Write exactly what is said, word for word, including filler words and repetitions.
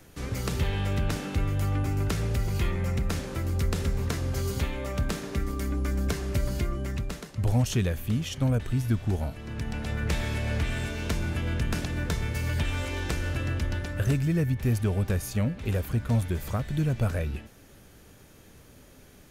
Branchez la fiche dans la prise de courant. Réglez la vitesse de rotation et la fréquence de frappe de l'appareil.